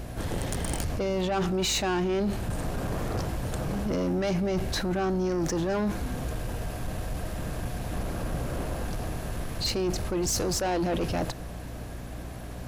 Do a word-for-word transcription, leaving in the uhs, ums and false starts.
e, Rahmi Şahin, e, Mehmet Turan Yıldırım, Şehit Polis Özel Harekat